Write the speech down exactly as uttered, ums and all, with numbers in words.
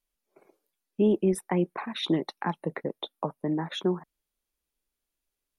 He is a passionate advocate of the national